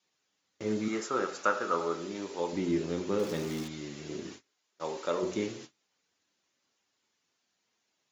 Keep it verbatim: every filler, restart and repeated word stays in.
And we also have started our new hobby. You remember when we our karaoke?